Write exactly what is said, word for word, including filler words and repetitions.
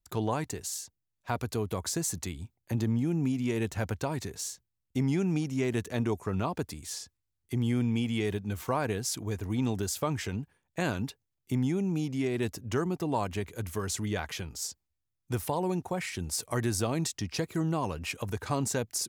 colitis, hepatotoxicity, and immune-mediated hepatitis, immune-mediated endocrinopathies, immune-mediated nephritis with renal dysfunction, and immune-mediated dermatologic adverse reactions. The following questions are designed to check your knowledge of the concepts